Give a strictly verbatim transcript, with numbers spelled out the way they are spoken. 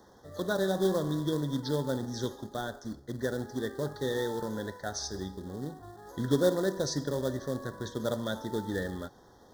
O dare lavoro a milioni di giovani disoccupati e garantire qualche euro nelle casse dei comuni? Il governo Letta si trova di fronte a questo drammatico dilemma.